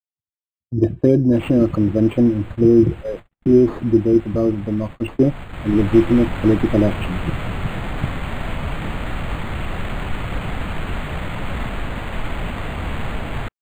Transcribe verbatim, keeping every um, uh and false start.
The Third National Convention includes a fierce debate about democracy and legitimate political action.